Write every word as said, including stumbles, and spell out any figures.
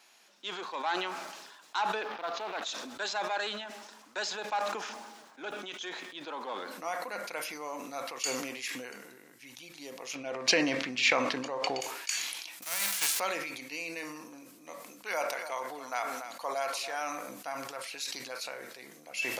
i wychowaniu, aby pracować bezawaryjnie, bez wypadków lotniczych i drogowych. No akurat trafiło na to, że mieliśmy Wigilię, Boże Narodzenie w pięćdziesiątym roku. No i przy stole wigilijnym no, była taka ogólna kolacja tam dla wszystkich, dla całej tej naszej